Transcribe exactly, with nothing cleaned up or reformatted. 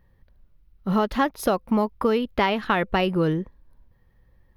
হঠাৎ চকমককৈ তাই সাৰ পাই গল